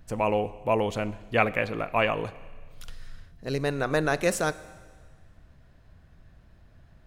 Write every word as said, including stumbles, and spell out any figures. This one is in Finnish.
se valuu, valuu sen jälkeiselle ajalle. Eli mennään, mennään kesään